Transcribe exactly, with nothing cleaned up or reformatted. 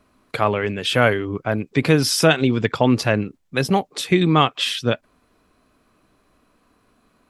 color in the show. And because certainly with the content, there's not too much that